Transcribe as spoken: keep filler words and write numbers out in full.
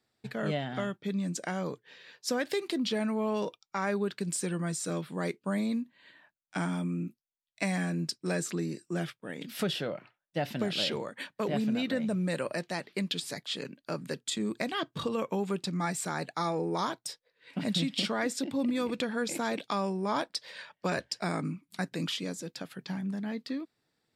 our, yeah. our opinions out. So I think in general, I would consider myself right brain, um, and Leslie left brain. For sure. Definitely. For sure. But Definitely. we meet in the middle at that intersection of the two. And I pull her over to my side a lot. And she tries to pull me over to her side a lot. But um, I think she has a tougher time than I do.